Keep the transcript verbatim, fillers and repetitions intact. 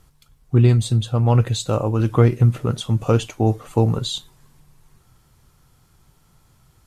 Williamson's harmonica style was a great influence on post-war performers.